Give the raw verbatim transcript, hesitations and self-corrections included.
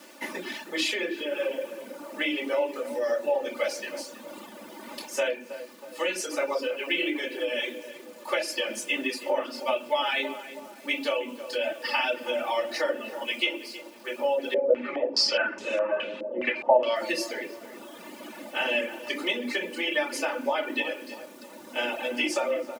we should uh, really be open for all the questions. So, for instance, I was a really good uh, questions in these forums about why we don't uh, have uh, our kernel on a Git with all the different commits, and uh, you can follow our history. Uh, the community couldn't really understand why we did it, uh, and these are